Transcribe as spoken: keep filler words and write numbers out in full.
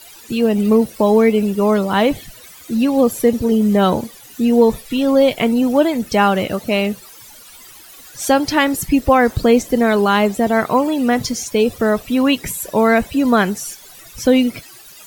you and move forward in your life, you will simply know. You will feel it and you wouldn't doubt it, okay? Sometimes people are placed in our lives that are only meant to stay for a few weeks or a few months. So you